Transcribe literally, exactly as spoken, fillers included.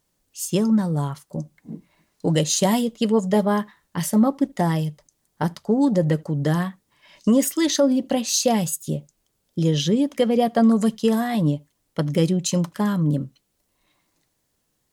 Сел на лавку. Угощает его вдова, а сама пытает: откуда да куда, не слышал ли про счастье. Лежит, говорят, оно в океане, под горючим камнем.